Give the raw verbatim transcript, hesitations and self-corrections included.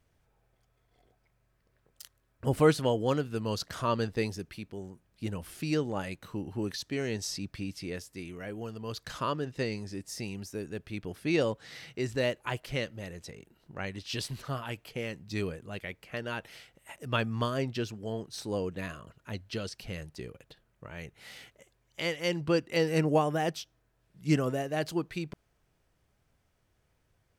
Well, first of all, one of the most common things that people, you know, feel like who, who experience C P T S D, right? One of the most common things it seems that, that people feel is that I can't meditate, right? It's just not, I can't do it. Like I cannot, my mind just won't slow down. I just can't do it, right? And, and, but, and, and while that's, you know, that that's what people